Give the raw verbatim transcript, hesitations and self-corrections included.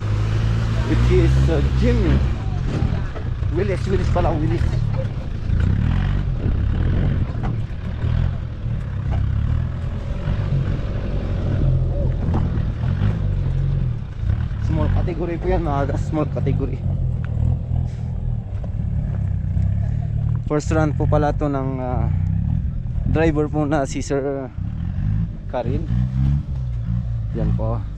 which is uh, Jim Willis. Willis pala, Willis. Small category po yan, mga small category. First run po pala to ng uh, driver po na si Sir Karin. Yan po.